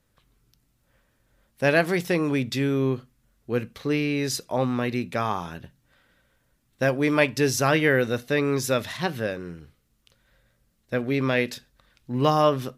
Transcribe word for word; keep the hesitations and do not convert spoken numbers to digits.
that everything we do would please Almighty God, that we might desire the things of heaven, that we might love